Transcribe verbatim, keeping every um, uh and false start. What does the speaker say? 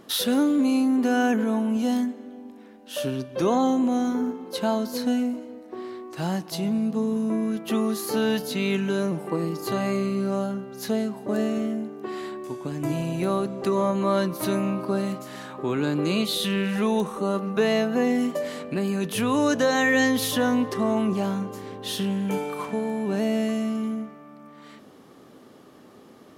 生命的容颜是多么憔悴，它禁不住四季轮回，罪恶摧毁。不管你有多么尊贵，无论你是如何卑微，没有主的人生同样是枯萎。